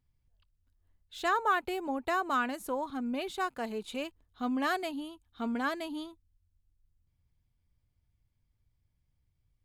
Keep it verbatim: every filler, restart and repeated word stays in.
શા માટે મોટા માણસો હંમેશા કહે છે, હમણાં નહીં, હમણાં નહીં?